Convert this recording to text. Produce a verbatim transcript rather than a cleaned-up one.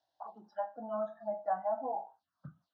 Die Treppenlaufstrecke daher hoch.